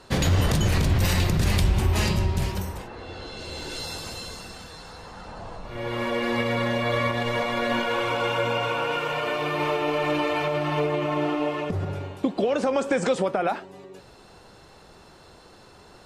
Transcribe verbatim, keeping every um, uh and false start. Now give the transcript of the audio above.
तू कोण समजतेस ग स्वतःला?